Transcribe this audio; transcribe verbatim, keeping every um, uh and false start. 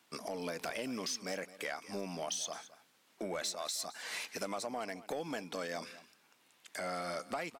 olleita ennusmerkkejä muun muassa U S A:ssa. Ja tämä samainen kommentoija öö, väitti